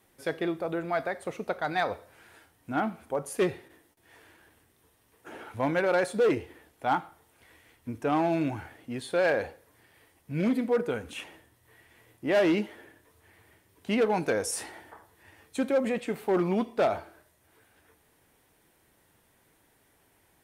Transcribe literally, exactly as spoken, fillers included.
Se aquele lutador de Muay Thai que só chuta canela, né? Pode ser. Vamos melhorar isso daí, tá? Então, isso é muito importante. E aí, o que acontece? Se o teu objetivo for luta,